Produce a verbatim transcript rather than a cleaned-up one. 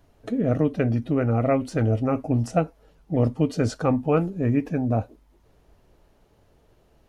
Erruten dituen arrautzen ernalkuntza gorputzez kanpoan egiten da.